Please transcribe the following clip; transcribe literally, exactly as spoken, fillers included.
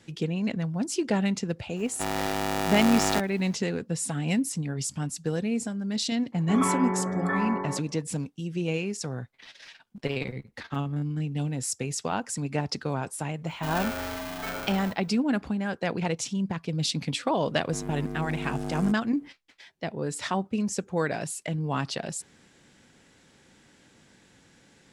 beginning. And then once you got into the pace, then you started into the science and your responsibilities on the mission, and then some exploring as we did some E V As, or they're commonly known as spacewalks, and we got to go outside the hab. And I do want to point out that we had a team back in Mission Control that was about an hour and a half down the mountain that was helping support us and watch us.